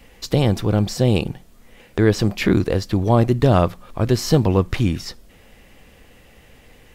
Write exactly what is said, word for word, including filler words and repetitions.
stands what I'm saying. There is some truth as to why the dove are the symbol of peace.